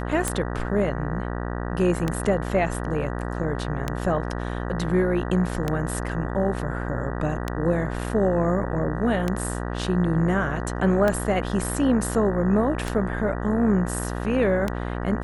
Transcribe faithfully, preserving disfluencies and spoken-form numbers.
Pastor Prynne, gazing steadfastly at the clergyman, felt a dreary influence come over her, but wherefore or whence she knew not, unless that he seemed so remote from her own sphere and